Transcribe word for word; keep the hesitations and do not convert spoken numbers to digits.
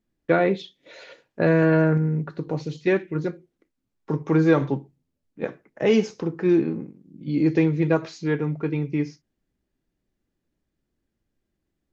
legais, ahm, que tu possas ter, por exemplo, porque, por exemplo, é, é isso, porque e eu tenho vindo a perceber um bocadinho disso.